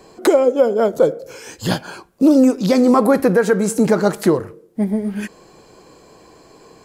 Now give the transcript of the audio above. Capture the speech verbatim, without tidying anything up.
Я, ну, не, я не могу это даже объяснить как актер.